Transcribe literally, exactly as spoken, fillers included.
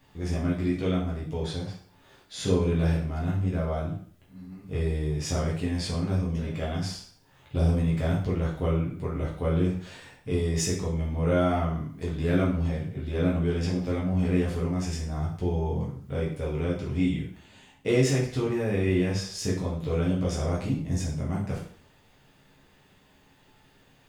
que se llama El grito de las mariposas, sobre las hermanas Mirabal. Eh, ¿Sabes quiénes son las dominicanas? Las dominicanas por las, cual, por las cuales eh, se conmemora el Día de la Mujer, el Día de la No Violencia contra la Mujer. Ellas fueron asesinadas por la dictadura de Trujillo. Esa historia de ellas se contó el año pasado aquí, en Santa Marta.